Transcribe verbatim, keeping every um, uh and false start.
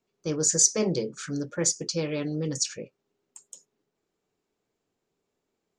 They were suspended from the Presbyterian ministry.